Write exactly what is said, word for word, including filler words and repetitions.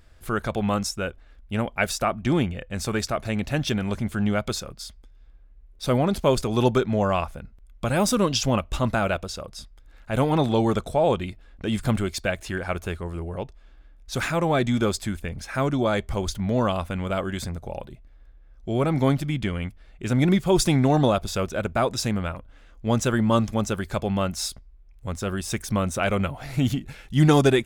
for a couple months that, you know, I've stopped doing it. And so they stopped paying attention and looking for new episodes. So I wanted to post a little bit more often. But I also don't just want to pump out episodes. I don't want to lower the quality that you've come to expect here at How to Take Over the World. So how do I do those two things? How do I post more often without reducing the quality? Well, what I'm going to be doing is I'm going to be posting normal episodes at about the same amount. Once every month, once every couple months, once every six months, I don't know. You know that it